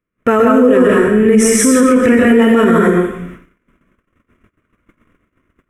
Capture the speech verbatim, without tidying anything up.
Paura, nessuno ti prende la mano.